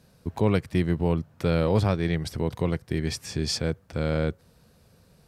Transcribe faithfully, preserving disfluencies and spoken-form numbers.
kollektiivi poolt, osade inimeste poolt kollektiivist, siis et